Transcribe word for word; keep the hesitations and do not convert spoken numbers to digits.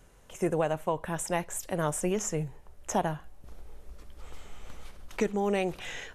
Through the weather forecast next, and I'll see you soon. Ta-da. Good morning.